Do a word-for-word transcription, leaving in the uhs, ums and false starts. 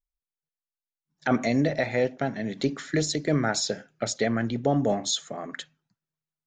Am Ende erhält man eine dickflüssige Masse, aus der man die Bonbons formt.